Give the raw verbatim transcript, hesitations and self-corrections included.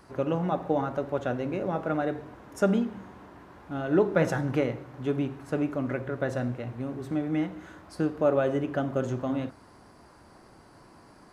कर लो, हम आपको वहाँ तक पहुँचा देंगे। वहाँ पर हमारे सभी लोग पहचान के हैं, जो भी सभी कॉन्ट्रैक्टर पहचान के हैं, क्योंकि उसमें भी मैं सुपरवाइजरी काम कर चुका हूँ।